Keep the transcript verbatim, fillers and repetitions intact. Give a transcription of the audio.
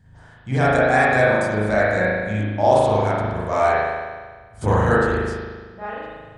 You have to add that onto the fact that you also have to provide for her kids. Got it?